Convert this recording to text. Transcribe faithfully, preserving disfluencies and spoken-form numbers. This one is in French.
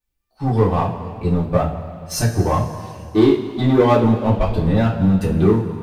courera et non pas ça courra. Et il y aura donc en partenaire Nintendo